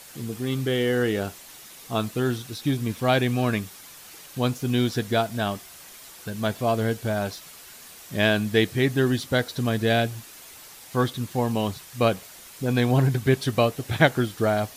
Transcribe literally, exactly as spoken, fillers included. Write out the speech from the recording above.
in the Green Bay area on Thursday, excuse me, Friday morning, once the news had gotten out that my father had passed. And they paid their respects to my dad, first and foremost, but then they wanted to bitch about the Packers draft.